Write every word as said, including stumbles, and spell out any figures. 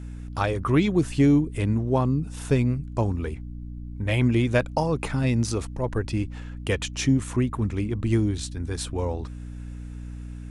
I agree with you in one thing only, namely that all kinds of property get too frequently abused in this world.